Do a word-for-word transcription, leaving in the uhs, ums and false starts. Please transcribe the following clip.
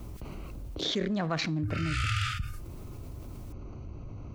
Херня в вашем интернете.